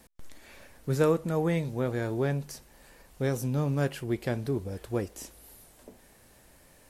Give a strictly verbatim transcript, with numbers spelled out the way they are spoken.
Without knowing where I went, there's not much we can do but wait.